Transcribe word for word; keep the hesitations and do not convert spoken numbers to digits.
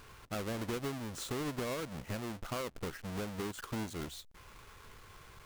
I ran together in the Solar Guard and handled the power portion of those cruisers.